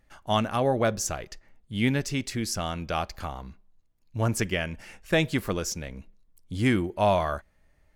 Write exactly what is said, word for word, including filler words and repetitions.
on our website, unity tucson dot com. Once again, thank you for listening. You are